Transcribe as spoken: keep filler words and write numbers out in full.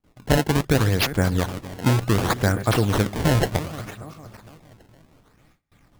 Taipui perheestään ja yhteisestään asumisen haasteista.